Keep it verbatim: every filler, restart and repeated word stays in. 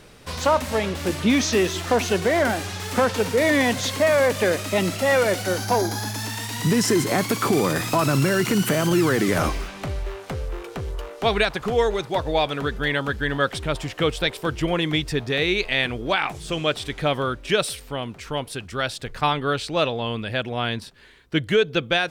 Suffering produces perseverance, perseverance, character, and character, hope. This is At the Core on American Family Radio. Welcome to At the Core with Walker Wildman and Rick Green. I'm Rick Green, America's Constitution Coach. Thanks for joining me today. And wow, so much to cover just from Trump's address to Congress, let alone the headlines, the good, the bad,